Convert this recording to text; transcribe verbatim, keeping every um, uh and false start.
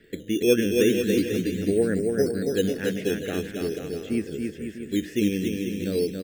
The organization is becoming more important than the actual gospel of Jesus. We've seen, you know,